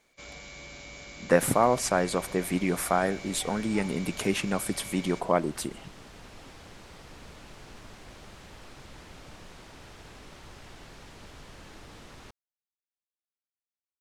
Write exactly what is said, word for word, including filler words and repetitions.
The file size of the video file is only an indication of its video quality.